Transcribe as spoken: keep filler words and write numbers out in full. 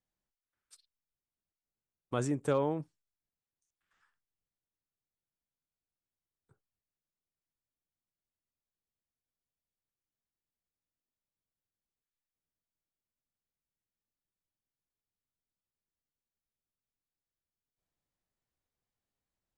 Mas então,